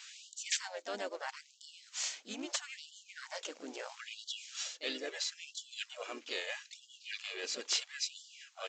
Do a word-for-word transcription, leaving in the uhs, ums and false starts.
세상을 떠나고 말하는 이유. 이민족이 많았겠군요. 엘리자베스는 이와 함께 일개에서 집에서